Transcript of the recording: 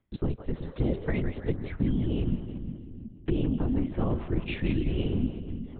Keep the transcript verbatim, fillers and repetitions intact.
like this difference between being by myself, retreating,